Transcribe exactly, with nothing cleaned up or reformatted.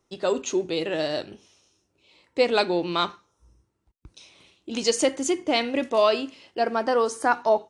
di caucciù per, per la gomma. Il diciassette settembre poi l'Armata Rossa occupa